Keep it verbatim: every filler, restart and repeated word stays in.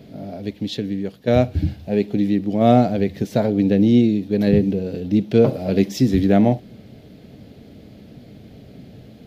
avec Michel Viviurca, avec Olivier Bourin, avec Sarah Guindani, Gwennaelen Lippe, Alexis évidemment.